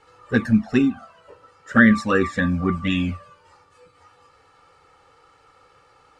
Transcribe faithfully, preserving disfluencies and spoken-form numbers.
The complete translation would be